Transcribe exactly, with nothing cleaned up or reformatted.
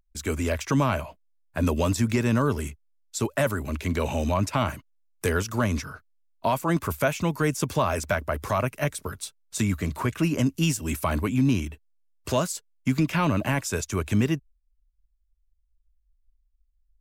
go the extra mile, and the ones who get in early so everyone can go home on time. There's Grainger, offering professional-grade supplies backed by product experts so you can quickly and easily find what you need. Plus, you can count on access to a committed